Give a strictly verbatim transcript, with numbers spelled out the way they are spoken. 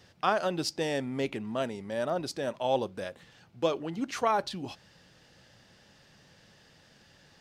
I understand making money, man. I understand all of that. But when you try to